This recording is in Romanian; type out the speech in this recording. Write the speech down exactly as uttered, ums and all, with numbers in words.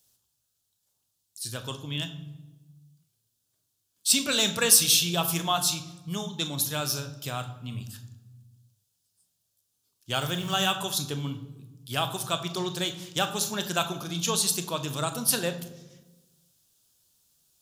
Sunteți de acord cu mine? Simplele impresii și afirmații nu demonstrează chiar nimic. Iar venim la Iacov, suntem în Iacov, capitolul trei. Iacov spune că dacă un credincios este cu adevărat înțelept,